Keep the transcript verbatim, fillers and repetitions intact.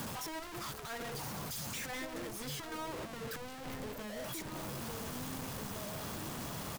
Tools are transitional between the two.